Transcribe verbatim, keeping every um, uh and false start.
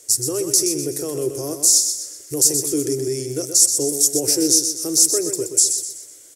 nineteen Meccano parts, not including the nuts, bolts, washers and spring clips.